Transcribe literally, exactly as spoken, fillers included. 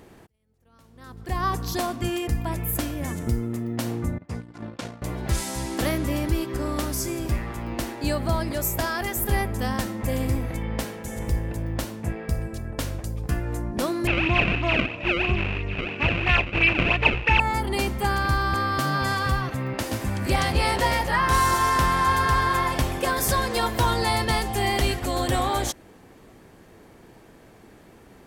Un abbraccio di pazzia, prendimi così, io voglio stare stretta a te, non mi muovo più, è un attimo d'eternità, vieni e vedrai che un sogno follemente riconosci.